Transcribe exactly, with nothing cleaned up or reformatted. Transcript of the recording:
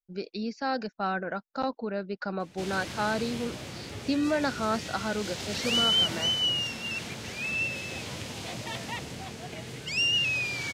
ވި ޢީސާގެ ފާޑު ރައްކާކުރެއްވި ކަމަށް ބުނާ ތާރީޚުން ތިންވަނަ ޚާއްސް އަހަރުގެ ފެށުމާ ހަމައެއް